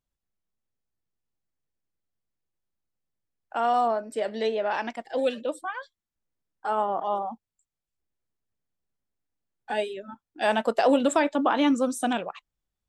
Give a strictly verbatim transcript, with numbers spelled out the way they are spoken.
اه انتي قبلية بقى، انا كانت اول دفعة. اه اه. ايوه، انا كنت اول دفعة يطبق عليها نظام السنة الواحدة.